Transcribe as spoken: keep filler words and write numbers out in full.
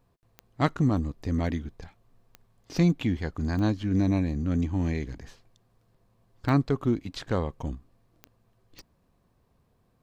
悪魔の手まり歌。せんきゅうひゃくななじゅうななねんの日本映画です。監督市川崑。